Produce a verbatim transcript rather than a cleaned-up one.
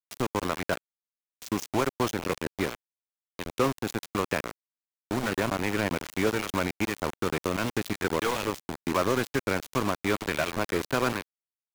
por la mitad. Sus cuerpos enrojecieron. Entonces explotaron. Una llama negra emergió de los maniquíes autodetonantes y devoró a los cultivadores de transformación del alma que estaban en